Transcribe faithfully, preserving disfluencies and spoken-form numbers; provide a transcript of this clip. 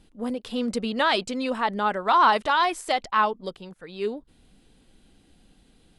When it came to be night and you had not arrived, I set out looking for you.